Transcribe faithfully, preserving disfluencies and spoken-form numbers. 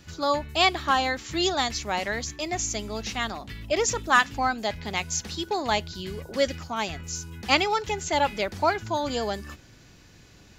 flow, and hire freelance writers in a single channel. It is a platform that connects people like you with clients. Anyone can set up their portfolio and